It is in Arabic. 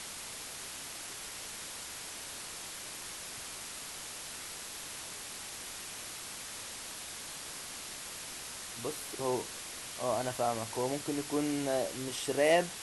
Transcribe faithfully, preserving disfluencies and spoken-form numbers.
بص هو اه انا فاهمك، هو ممكن يكون مش راب